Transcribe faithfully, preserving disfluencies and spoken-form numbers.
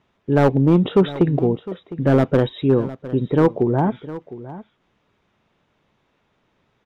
L'augment sostingut de la pressió intraocular